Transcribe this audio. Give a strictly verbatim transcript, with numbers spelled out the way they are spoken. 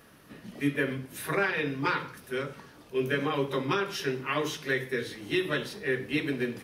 die dem freien Markt und dem automatischen Ausgleich des jeweils ergebenden